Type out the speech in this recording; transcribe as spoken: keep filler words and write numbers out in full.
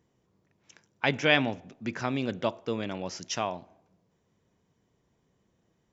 I dreamt of becoming a doctor when I was a child